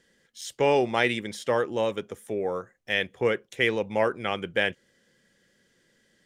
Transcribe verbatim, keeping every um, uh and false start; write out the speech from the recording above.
Spo might even start Love at the four and put Caleb Martin on the bench.